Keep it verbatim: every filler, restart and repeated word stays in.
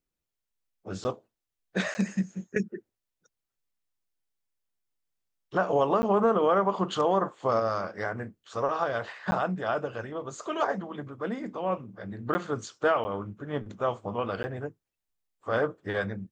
بالضبط. لأ والله هو أنا لو أنا باخد shower فيعني بصراحة يعني عندي عادة غريبة، بس كل واحد واللي بيبقى ليه طبعًا يعني الpreference بتاعه أو الopinion بتاعه في موضوع الأغاني ده، فاهم؟ يعني